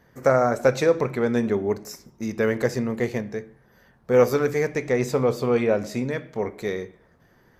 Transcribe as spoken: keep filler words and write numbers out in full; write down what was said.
Está, está chido porque venden yogurts y también casi nunca hay gente. Pero solo fíjate que ahí solo suelo ir al cine porque